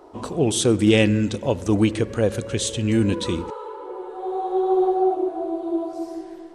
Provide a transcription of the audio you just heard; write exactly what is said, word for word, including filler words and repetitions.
Also the end of the week of prayer for Christian unity.